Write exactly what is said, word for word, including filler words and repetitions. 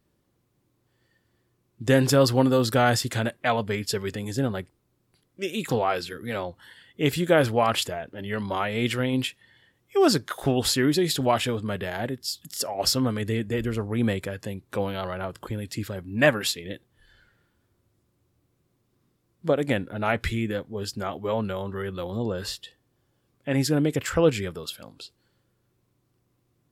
Denzel's one of those guys, he kind of elevates everything. He's in it like The Equalizer. You know, if you guys watch that and you're my age range, it was a cool series. I used to watch it with my dad. It's it's awesome. I mean, they, they, there's a remake, I think, going on right now with Queen Latifah. I've never seen it. But again, an I P that was not well known, very low on the list. And he's going to make a trilogy of those films.